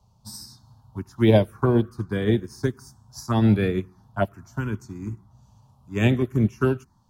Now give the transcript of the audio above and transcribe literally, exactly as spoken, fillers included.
which we have heard today, the sixth Sunday after Trinity, the Anglican Church